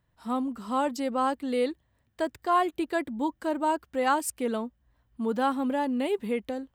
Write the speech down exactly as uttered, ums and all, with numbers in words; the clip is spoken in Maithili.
हम घर जेबाक लेल तत्काल टिकट बुक करबाक प्रयास कयलहुँ मुदा हमरा नहि भेटल।